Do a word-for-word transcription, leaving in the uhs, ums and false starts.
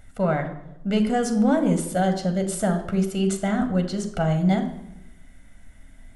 four. Because what is such of itself precedes that which is by another.